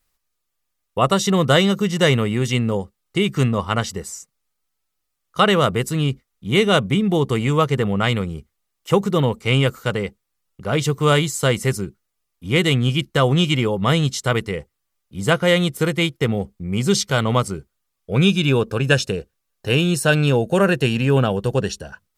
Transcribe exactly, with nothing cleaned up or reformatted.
私の大学時代の友人の T 君の話です。彼は別に家が貧乏というわけでもないのに、極度の倹約家で、外食は一切せず、家で握ったおにぎりを毎日食べて、居酒屋に連れて行っても水しか飲まず、おにぎりを取り出して店員さんに怒られているような男でした。